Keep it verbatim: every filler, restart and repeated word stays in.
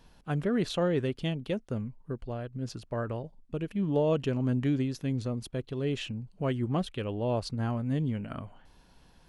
"I'm very sorry they can't get them," replied Missus Bardell, "but if you law gentlemen do these things on speculation, why, you must get a loss now and then, you know."